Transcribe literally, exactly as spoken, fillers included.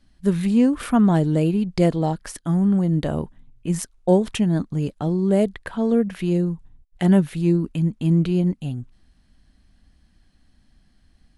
The view from my Lady Dedlock's own window is alternately a lead-colored view and a view in Indian ink.